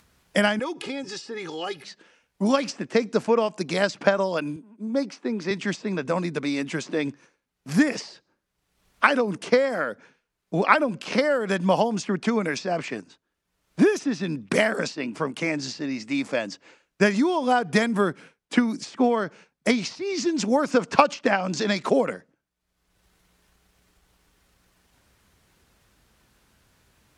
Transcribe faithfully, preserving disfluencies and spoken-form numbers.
And I know Kansas City likes likes to take the foot off the gas pedal and makes things interesting that don't need to be interesting. This, I don't care. I don't care that Mahomes threw two interceptions. This is embarrassing from Kansas City's defense, that you allowed Denver to score a season's worth of touchdowns in a quarter.